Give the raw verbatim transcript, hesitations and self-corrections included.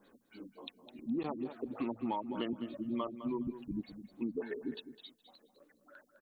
Hier habe ich jetzt nochmal, wenn sich jemand nur mit Listen unterhält.